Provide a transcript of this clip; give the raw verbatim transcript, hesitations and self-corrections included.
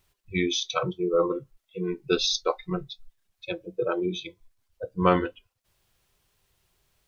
use Times New Roman in this document template that I'm using at the moment.